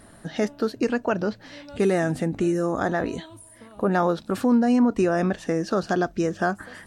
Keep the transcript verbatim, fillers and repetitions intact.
gestos y recuerdos que le dan sentido a la vida. Con la voz profunda y emotiva de Mercedes Sosa, la pieza